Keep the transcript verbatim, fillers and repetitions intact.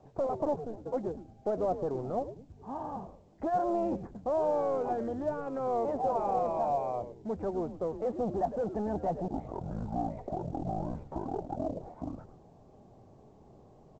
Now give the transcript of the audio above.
Hola, profe. Oye, ¿puedo hacer uno? ¡Kermit! ¡Hola, Emiliano! Eso, ah, mucho gusto. Es un placer tenerte aquí.